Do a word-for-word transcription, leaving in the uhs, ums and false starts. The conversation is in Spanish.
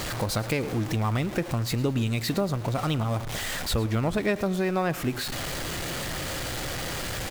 cosas que últimamente están siendo bien exitosas, son cosas animadas. So, yo no sé qué está sucediendo a Netflix.